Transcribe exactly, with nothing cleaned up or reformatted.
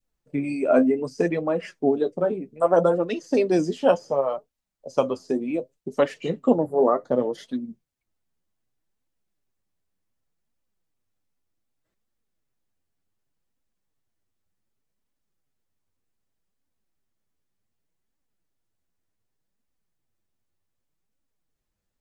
que ali não seria uma escolha para ir. Na verdade, eu nem sei ainda existe essa, essa doceria, porque faz tempo que eu não vou lá, cara. Eu acho que.